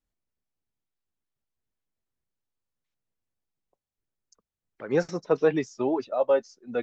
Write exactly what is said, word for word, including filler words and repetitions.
Bei mir ist es tatsächlich so, ich arbeite in der